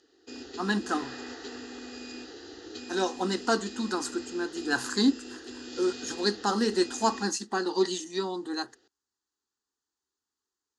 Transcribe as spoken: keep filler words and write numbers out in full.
en même temps. Alors, on n'est pas du tout dans ce que tu m'as dit de l'Afrique. Euh, je voudrais te parler des trois principales religions de la